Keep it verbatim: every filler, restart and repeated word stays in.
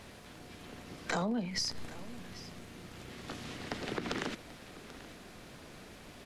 Always.